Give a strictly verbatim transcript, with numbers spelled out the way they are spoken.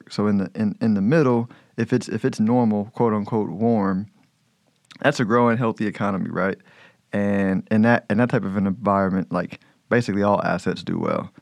So in the in, in the middle, if it's if it's normal, quote unquote warm, that's a growing, healthy economy, right? And in that in that type of an environment, like basically all assets do well.